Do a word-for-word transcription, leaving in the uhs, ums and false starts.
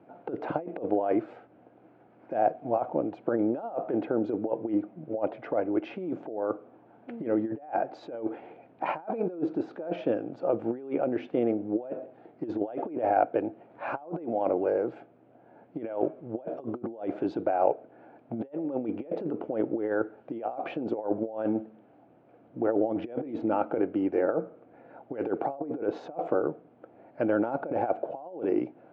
the type of life that Lachlan's bringing up in terms of what we want to try to achieve for, you know, your dad. So having those discussions of really understanding what is likely to happen, how they want to live, you know, what a good life is about. Then when we get to the point where the options are one, where longevity is not going to be there, where they're probably going to suffer, and they're not going to have quality,